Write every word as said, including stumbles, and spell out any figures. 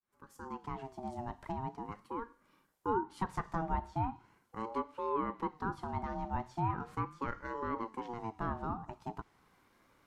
Pour son écart, j'utilise le mode priorité ouverture. Ou sur certains boîtiers, euh, depuis euh, peu de temps sur mes derniers boîtiers, en fait, il y a un mode que je n'avais pas avant et qui est